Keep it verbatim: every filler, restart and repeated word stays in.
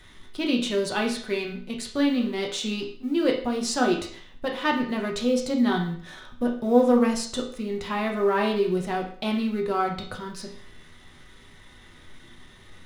Kitty chose ice cream, explaining that she knew it by sight, but hadn't never tasted none, but all the rest took the entire variety without any regard to consequence.